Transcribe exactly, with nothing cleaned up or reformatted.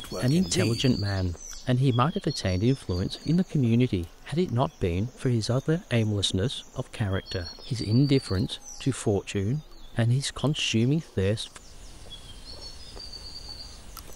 An intelligent man, and he might have attained influence in the community had it not been for his utter aimlessness of character, his indifference to fortune, and his consuming thirst